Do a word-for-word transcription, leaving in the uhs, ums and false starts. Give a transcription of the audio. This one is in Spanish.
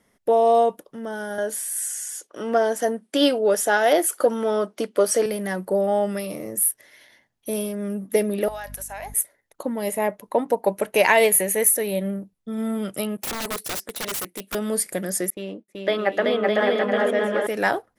pop más, más antiguo, ¿sabes? Como tipo Selena Gómez, em, Demi Lovato, ¿sabes? Como esa época un poco, porque a veces estoy en, mm, en que me gusta escuchar ese tipo de música, no sé si, si Venga, también, venga, también, también, también, hacia ese lado.